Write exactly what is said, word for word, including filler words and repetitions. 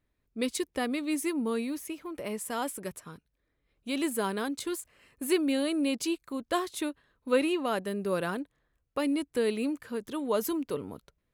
مےٚ چھ تمہ وز مایوسی ہنٛد احساس گژھان ییٚلہ زانان چھُس ز میٲنۍ نیٚچِوۍ کوتاہ چھ ؤری وادن دوران پننہ تعلیم خٲطرٕ وۄزُم تُلمت۔